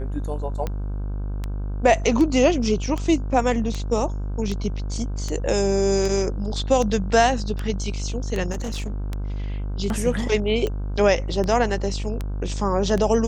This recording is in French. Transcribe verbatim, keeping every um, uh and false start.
de temps en temps? Bah écoute, déjà j'ai toujours fait pas mal de sport quand j'étais petite. Euh, mon sport de base, de prédilection, c'est la natation. J'ai Ah, c'est toujours trop vrai? aimé. Ouais, j'adore la natation. Enfin, j'adore l'eau